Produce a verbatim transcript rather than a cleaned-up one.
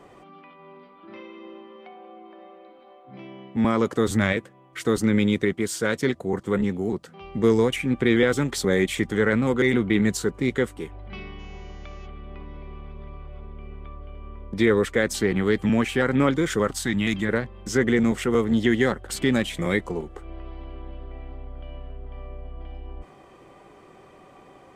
Мало кто знает, что знаменитый писатель Курт Воннегут был очень привязан к своей четвероногой любимице тыковке. Девушка оценивает мощь Арнольда Шварценеггера, заглянувшего в нью-йоркский ночной клуб.